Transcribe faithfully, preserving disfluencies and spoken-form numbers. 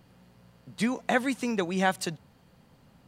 do everything that we have to